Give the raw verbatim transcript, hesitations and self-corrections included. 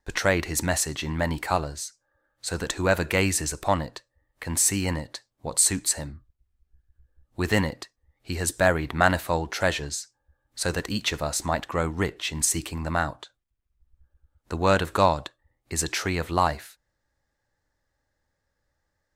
portrayed his message in many colours, so that whoever gazes upon it can see in it what suits him. Within it he has buried manifold treasures, so that each of us might grow rich in seeking them out. The Word of God is a tree of life,